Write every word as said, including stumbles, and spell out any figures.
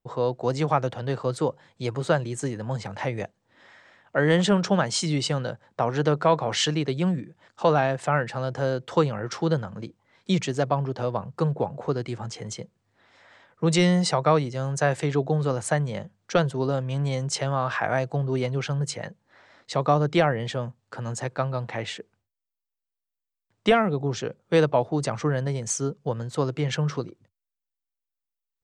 和国际化的团队合作，也不算离自己的梦想太远。而人生充满戏剧性的导致他高考失利的英语，后来反而成了他脱颖而出的能力，一直在帮助他往更广阔的地方前进。如今小高已经在非洲工作了三年，赚足了明年前往海外攻读研究生的钱。小高的第二人生可能才刚刚开始。第二个故事，为了保护讲述人的隐私，我们做了变声处理。